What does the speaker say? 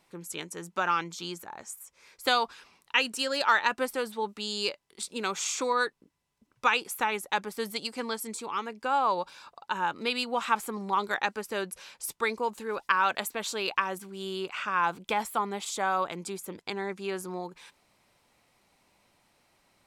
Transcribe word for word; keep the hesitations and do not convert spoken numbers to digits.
circumstances, but on Jesus. So ideally, our episodes will be, you know, short, bite-sized episodes that you can listen to on the go. Uh, maybe we'll have some longer episodes sprinkled throughout, especially as we have guests on the show and do some interviews, and we'll